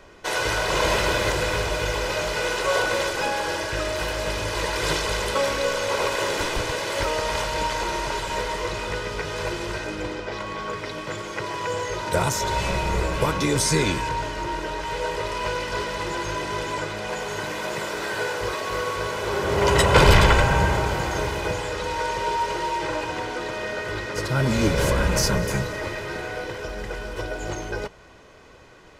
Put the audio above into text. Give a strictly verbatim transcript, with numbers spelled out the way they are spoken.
Dust? What do you see? It's time you find something.